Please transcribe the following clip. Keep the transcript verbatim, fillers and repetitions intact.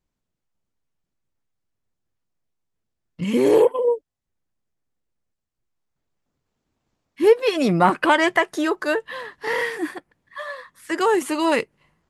えー、蛇に巻かれた記憶。すごいすごい。